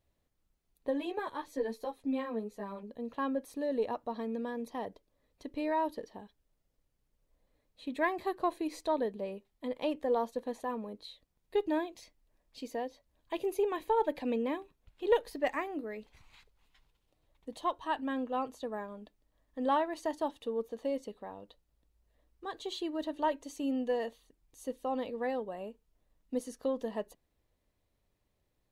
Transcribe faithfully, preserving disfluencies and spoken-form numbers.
The lemur uttered a soft meowing sound and clambered slowly up behind the man's head, to peer out at her. She drank her coffee stolidly and ate the last of her sandwich. "Good night," she said. "I can see my father coming now. He looks a bit angry." The top hat man glanced around, and Lyra set off towards the theatre crowd. Much as she would have liked to see the Sithonic Railway, Missus Coulter had said.